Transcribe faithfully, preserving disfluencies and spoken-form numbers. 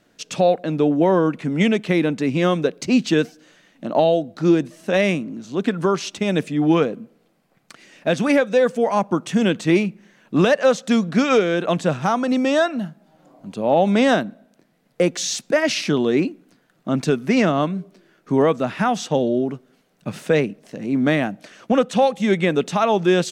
taught in the word, communicate unto him that teacheth in all good things. Look at verse ten if you would. As we have therefore opportunity, let us do good unto how many men? Unto all men, especially unto them who are of the household of faith. Amen. I want to talk to you again. The title of this